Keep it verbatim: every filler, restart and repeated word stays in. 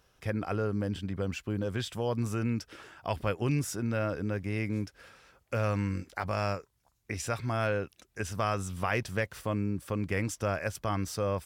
Kennen alle Menschen, die beim Sprühen erwischt worden sind, auch bei uns in der, in der Gegend. Ähm, aber ich sag mal, es war weit weg von, von Gangster, S-Bahn-Surf,